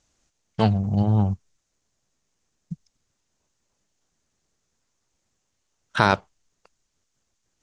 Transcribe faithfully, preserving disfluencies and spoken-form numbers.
อ๋อครับ